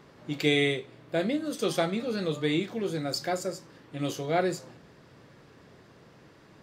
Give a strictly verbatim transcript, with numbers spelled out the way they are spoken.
Y que también nuestros amigos en los vehículos, en las casas, en los hogares,